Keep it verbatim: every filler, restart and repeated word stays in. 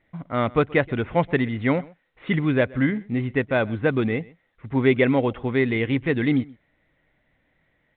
un podcast de France Télévisions. S'il vous a plu, n'hésitez pas à vous abonner. Vous pouvez également retrouver les replays de l'émission.